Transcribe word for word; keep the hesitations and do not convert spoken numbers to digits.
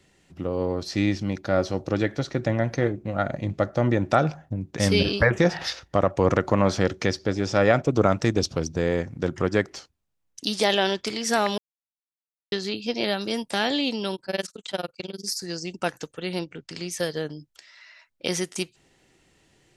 ejemplo, sísmicas o proyectos que tengan que ah, impacto ambiental en, en Sí. especies para poder reconocer qué especies hay antes, durante y después de- del proyecto. Y ya lo han utilizado mucho. Yo soy ingeniera ambiental y nunca había escuchado que en los estudios de impacto, por ejemplo, utilizaran ese tipo.